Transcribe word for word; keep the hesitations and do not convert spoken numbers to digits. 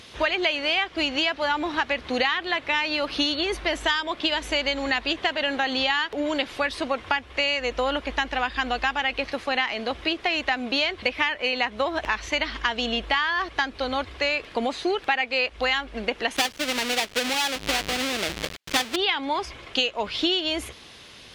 ¿Cuál es la idea? Que hoy día podamos aperturar la calle O'Higgins. Pensábamos que iba a ser en una pista, pero en realidad hubo un esfuerzo por parte de todos los que están trabajando acá para que esto fuera en dos pistas y también dejar eh, las dos aceras habilitadas, tanto norte como sur, para que puedan desplazarse de manera cómoda los peatones. Sabíamos que O'Higgins